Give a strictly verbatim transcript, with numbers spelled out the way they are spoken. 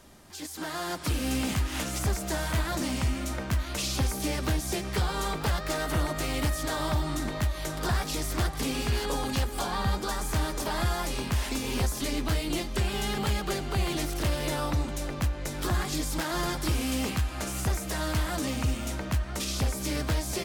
Смотри со стороны, счастье босиком по ковру перед сном. Плачь и смотри, у него глаза твои, и если бы не ты, мы бы были втроем. Плачь и смотри со стороны, счастье босиком.